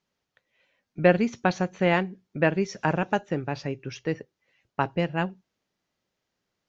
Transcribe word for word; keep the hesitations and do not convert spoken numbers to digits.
Berriz pasatzean berriz harrapatzen bazaituzte paper hau.